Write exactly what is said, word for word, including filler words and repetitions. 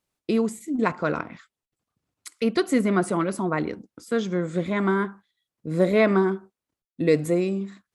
et aussi de la colère. Et toutes ces émotions-là sont valides. Ça, je veux vraiment, vraiment le dire